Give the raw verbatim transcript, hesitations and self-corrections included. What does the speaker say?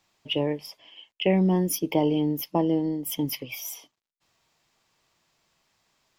Germans, Italians, Walloons and Swiss.